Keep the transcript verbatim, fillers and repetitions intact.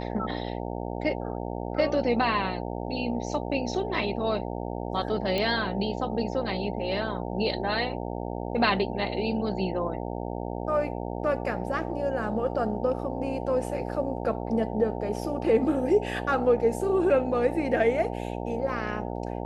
Thế thế tôi thấy bà đi shopping suốt ngày thôi. Mà tôi thấy à, đi shopping suốt ngày như thế à, nghiện đấy. Thế bà định lại đi mua gì rồi? tôi tôi cảm giác như là mỗi tuần tôi không đi tôi sẽ không cập nhật được cái xu thế mới, à một cái xu hướng mới gì đấy ấy. Ý là